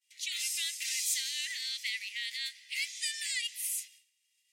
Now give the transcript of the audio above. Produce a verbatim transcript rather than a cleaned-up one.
Just front road Soho, Mary Hannah, hit the lights!